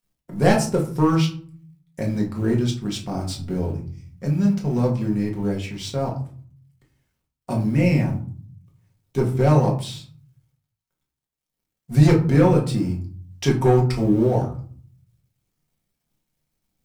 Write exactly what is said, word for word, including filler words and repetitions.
That's the first and the greatest responsibility. And then to love your neighbor as yourself. A man develops the ability to go to war